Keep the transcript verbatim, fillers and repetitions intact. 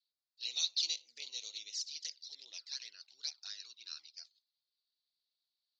Le macchine vennero rivestite con una carenatura aerodinamica.